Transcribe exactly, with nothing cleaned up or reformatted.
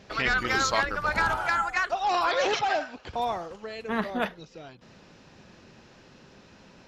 We got him, we got him, we got him, we got him, we got him, we got him! Oh, I got hit by a car, a random car from the side.